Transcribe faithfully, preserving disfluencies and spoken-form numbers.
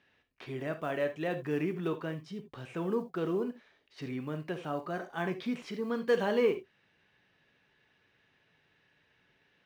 खेड्यापाड्यातल्या गरीब लोकांची फसवणूक करून श्रीमंत सावकार आणखीच श्रीमंत झाले.